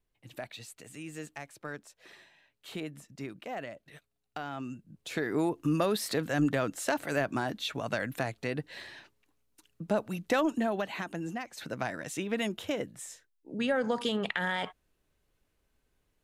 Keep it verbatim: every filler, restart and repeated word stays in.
infectious diseases experts. Kids do get it. Um, true, most of them don't suffer that much while they're infected, but we don't know what happens next with the virus, even in kids. We are looking at